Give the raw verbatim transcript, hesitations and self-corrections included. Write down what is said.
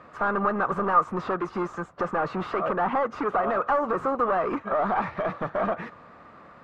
fan, and when that was announced in the Showbiz News just now, she was shaking her head. She was like, no, Elvis all the way.